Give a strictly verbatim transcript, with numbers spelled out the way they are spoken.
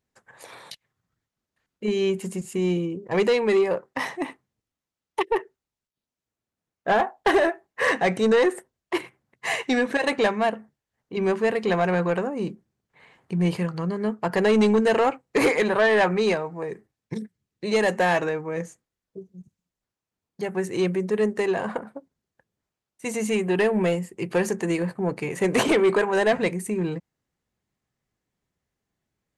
Sí, sí, sí, sí. A mí también me dio. ¿Ah? Aquí no es. Y me fui a reclamar. Y me fui a reclamar, me acuerdo. Y, y me dijeron, no, no, no, acá no hay ningún error. El error era mío, pues. Y ya era tarde, pues. Ya, pues, y en pintura en tela. Sí, sí, sí, duré un mes. Y por eso te digo, es como que sentí que mi cuerpo no era flexible.